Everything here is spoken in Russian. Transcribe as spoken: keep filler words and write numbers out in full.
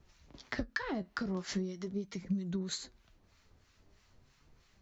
какая кровь у ядовитых медуз